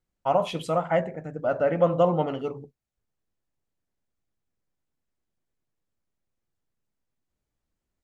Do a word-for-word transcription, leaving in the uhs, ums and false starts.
معرفش بصراحه، حياتي كانت هتبقى تقريبا ضلمه من غيرهم.